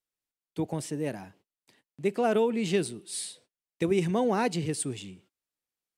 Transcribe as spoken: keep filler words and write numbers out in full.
tu concederá. Declarou-lhe Jesus: teu irmão há de ressurgir.